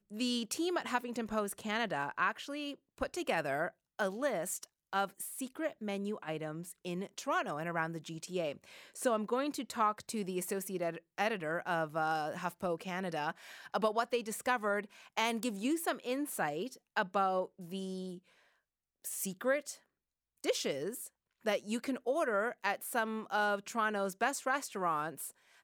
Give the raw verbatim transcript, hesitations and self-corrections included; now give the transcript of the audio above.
The team at Huffington Post Canada actually put together a list of secret menu items in Toronto and around the G T A. So I'm going to talk to the associate ed- editor of uh, HuffPo Canada about what they discovered and give you some insight about the secret dishes that you can order at some of Toronto's best restaurants